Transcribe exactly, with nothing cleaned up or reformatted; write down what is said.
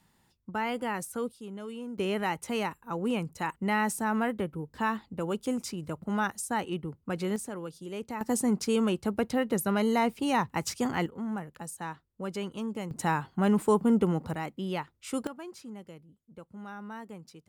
Baya ga sauke nauyin da ya rataya a wuyanta na samar da doka da wakilci da kuma sa ido, Majalisar Wakilai ta kasance mai tabbatar da zaman lafiya a cikin al'ummar ƙasa wajen inganta manufofin dimokuraɗiyya, shugabanci na gari da kuma magance